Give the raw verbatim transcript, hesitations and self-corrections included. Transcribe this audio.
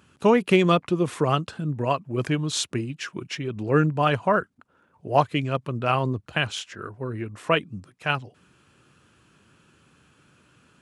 Thoy came up to the front and brought with him a speech which he had learned by heart, walking up and down the pasture where he had frightened the cattle.